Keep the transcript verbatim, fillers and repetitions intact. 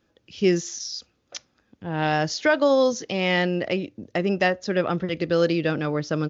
his uh, struggles, and I, I think that sort of unpredictability, you don't know where someone's